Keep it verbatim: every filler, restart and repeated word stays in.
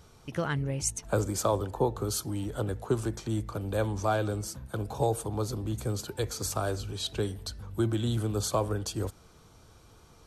unrest. As the Southern Caucus, we unequivocally condemn violence and call for Mozambicans to exercise restraint. We believe in the sovereignty of